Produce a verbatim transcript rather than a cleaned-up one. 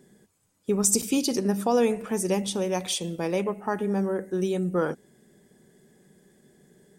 He was defeated in the following presidential election by Labour Party member Liam Byrne.